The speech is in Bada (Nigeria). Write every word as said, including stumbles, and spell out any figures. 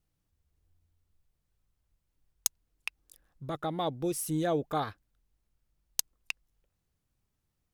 Bakama bosi yauka.